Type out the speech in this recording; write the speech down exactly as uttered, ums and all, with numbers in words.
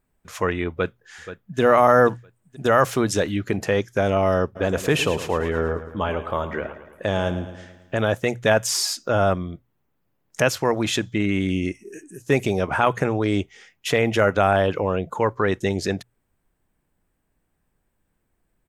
for you, but but there are there are foods that you can take that are beneficial for your mitochondria, and and I think that's um, that's where we should be thinking of how can we change our diet or incorporate things into